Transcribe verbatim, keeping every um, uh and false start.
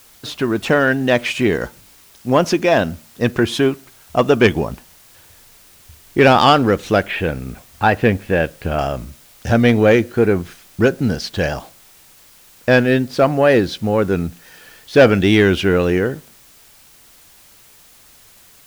to return next year, once again in pursuit of the big one. You know, on reflection, I think that um, Hemingway could have written this tale. And in some ways, more than seventy years earlier,